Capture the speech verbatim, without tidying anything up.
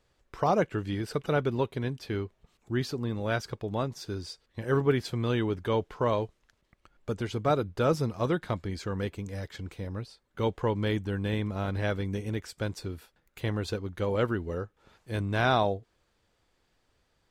product review, something I've been looking into recently in the last couple months is, you know, everybody's familiar with GoPro, but there's about a dozen other companies who are making action cameras. GoPro made their name on having the inexpensive cameras that would go everywhere. And now